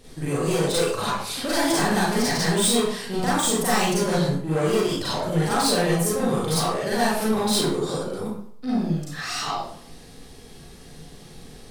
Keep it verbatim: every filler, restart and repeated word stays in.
旅游业的这一块。我想跟小班长分享一下，就是你当时在这个旅游业里头，你们当时的人资部门有多少人？那大概分工是如何呢？嗯，好。